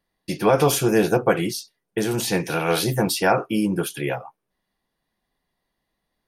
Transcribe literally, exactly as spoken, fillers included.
Situat al sud-est de París, és un centre residencial i industrial.